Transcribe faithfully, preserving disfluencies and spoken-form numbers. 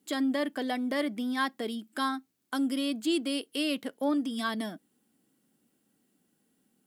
Chandra calendar दियां तरीकां अंग्रेजी दे हेठ होंदियां न।